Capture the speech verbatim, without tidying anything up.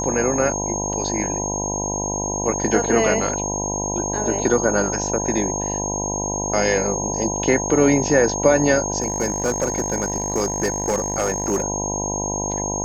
poner una imposible, porque yo A quiero ver, ganar. a Yo ver. quiero ganar esta trivia. A ver, ¿en qué provincia de España se encuentra el parque temático de Port Aventura?